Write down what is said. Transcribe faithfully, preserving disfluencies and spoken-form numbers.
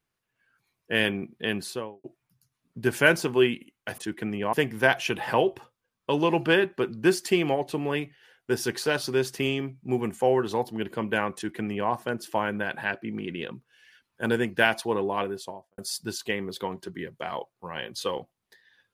And and so defensively, I think, in the, I think that should help a little bit. But this team, ultimately, the success of this team moving forward is ultimately going to come down to, can the offense find that happy medium? And I think that's what a lot of this offense, this game is going to be about, Ryan. So